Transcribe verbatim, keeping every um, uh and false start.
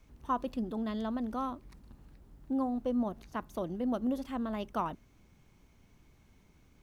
พอไปถึงตรงนั้นแล้วมันก็งงไปหมดสับสนไปหมดไม่รู้จะทำอะไรก่อน